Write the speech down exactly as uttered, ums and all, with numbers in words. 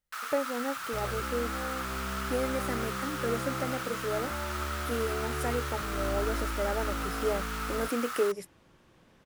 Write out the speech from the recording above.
Personas que a veces tienen esa meta, pero son tan apresuradas que no sale como ellos esperaban o quisieran, y no siente que